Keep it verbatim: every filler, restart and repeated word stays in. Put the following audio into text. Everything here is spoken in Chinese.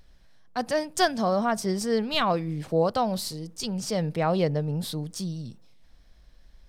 啊，但正头的话其实是庙宇活动时进献表演的民俗技艺。